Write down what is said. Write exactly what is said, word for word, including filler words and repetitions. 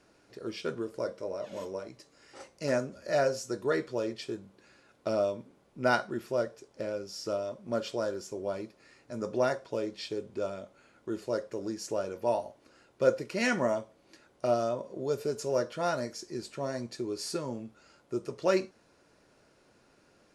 or should reflect a lot more light. And as the gray plate should um, not reflect as uh, much light as the white, and the black plate should uh, reflect the least light of all. But the camera, uh, with its electronics, is trying to assume that the plate